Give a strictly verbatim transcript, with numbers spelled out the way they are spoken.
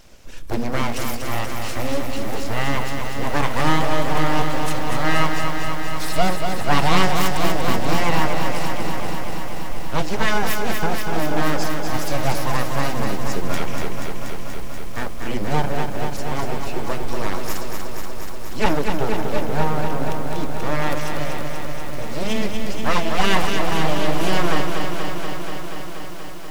Понимаешь, шутки, узнаешь, угадывать, начинать, всем дворянским манерам. А тебя услышал, что у нас всегда сарафанная цена, а примерно представляющего класса. Я вот тоже и Паша, и моя